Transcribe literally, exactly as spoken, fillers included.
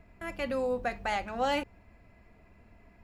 หน้าแกดูแปลกๆนะเว้ย